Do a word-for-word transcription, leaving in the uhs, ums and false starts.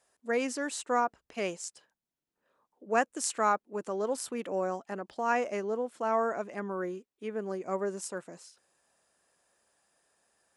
Razor strop paste. Wet the strop with a little sweet oil and apply a little flour of emery evenly over the surface.